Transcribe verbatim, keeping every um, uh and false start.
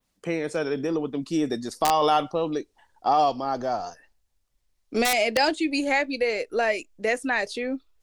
parents out there dealing with them kids that just fall out in public. Oh my God. Man, don't you be happy that like that's not you?